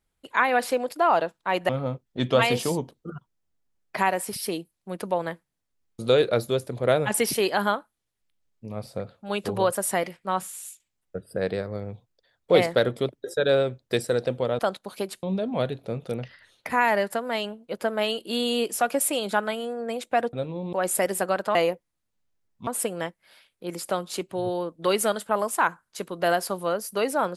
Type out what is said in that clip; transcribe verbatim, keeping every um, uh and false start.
Ah, eu achei muito da hora a ideia. Aham. E tu assistiu Mas, Ruptura? cara, assisti. Muito bom, né? As dois, as duas temporadas? Assisti, aham. Nossa, Muito boa porra, essa série. Nossa. a série, ela. Pô, É. espero que a terceira, terceira temporada Tanto porque, tipo, não demore tanto, né? cara, eu também. Eu também. E só que assim, já nem, nem espero. Ainda não. Pô, as séries agora estão assim, né? Eles estão, tipo, dois anos pra lançar. Tipo, The Last of Us, dois anos.